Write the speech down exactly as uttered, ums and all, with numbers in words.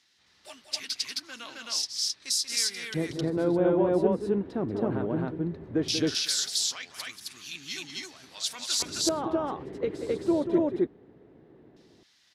Hysteria. Get nowhere, Watson. Tell me what, what happened. The sheriff's right, right through. He knew, he knew I was from the start. Start. Extorted.